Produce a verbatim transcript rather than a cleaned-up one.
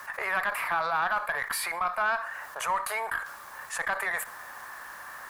Είδα κάτι χαλάρα, τρεξίματα, τζόκινγκ, σε κάτι ρυθμό.